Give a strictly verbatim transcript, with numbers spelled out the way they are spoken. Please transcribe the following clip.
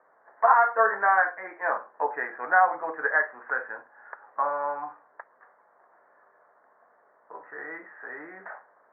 five thirty-nine a m Okay, so now we go to the actual session. Um, okay, save.